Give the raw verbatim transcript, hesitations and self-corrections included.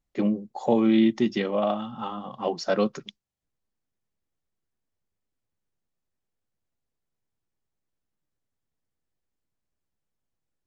que un hobby te lleva a, a usar otro.